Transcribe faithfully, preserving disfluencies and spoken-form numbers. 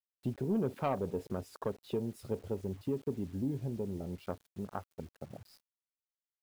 Die grüne Farbe des Maskottchens repräsentierte die blühenden Landschaften Afrikas.